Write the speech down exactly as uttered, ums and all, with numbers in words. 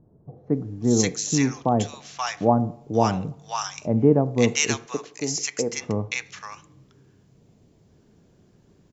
six zero two five one Y and date of birth is sixteenth April